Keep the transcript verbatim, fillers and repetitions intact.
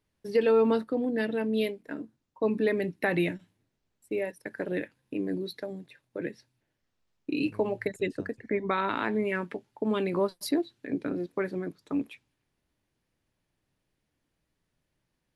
Yo lo veo más como una herramienta complementaria, sí, a esta carrera y me gusta mucho por eso. Y como Mm, que siento que interesante. también va alineado un poco como a negocios, entonces por eso me gusta mucho.